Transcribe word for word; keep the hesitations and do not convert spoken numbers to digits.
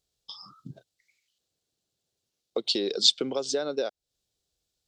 Okay, also ich bin Brasilianer, der